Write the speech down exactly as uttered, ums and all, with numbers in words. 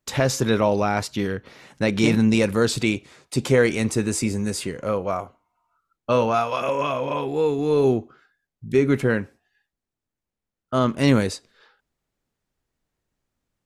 tested it all last year. That gave them the adversity to carry into the season this year. Oh, wow. Oh, wow. Whoa, whoa, whoa, whoa, whoa. Big return. Um. Anyways.